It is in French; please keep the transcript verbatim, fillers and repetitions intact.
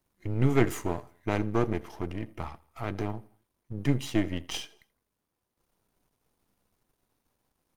Une nouvelle fois, l'album est produit par Adam Dutkiewicz.